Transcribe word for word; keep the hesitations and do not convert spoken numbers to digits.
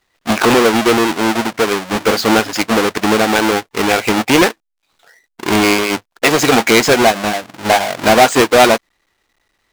y cómo lo viven un, un grupo de, de personas así como de primera mano en Argentina. Eh, es así como que esa es la, la, la, la base de toda la